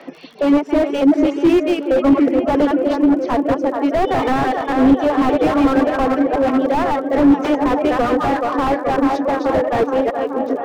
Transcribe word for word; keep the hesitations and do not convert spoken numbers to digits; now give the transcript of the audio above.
NSS NCC এবং physical education ছাত্রছাত্রীরা তারা নিজের হাতে কর্মীরা তারা নিজের হাতে গঙ্গার পাহাড় পরিষ্কার করার কাজে